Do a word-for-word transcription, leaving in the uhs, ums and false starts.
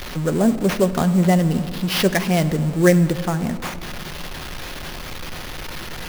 A relentless look on his enemy, he shook a hand in grim defiance.